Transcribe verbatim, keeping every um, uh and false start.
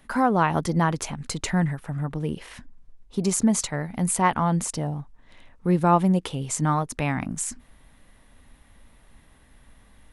Carlyle did not attempt to turn her from her belief. He dismissed her and sat on still, revolving the case in all its bearings.